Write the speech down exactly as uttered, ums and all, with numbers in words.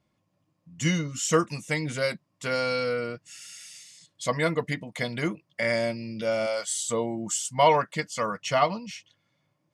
do certain things that uh, some younger people can do. And uh, so smaller kits are a challenge.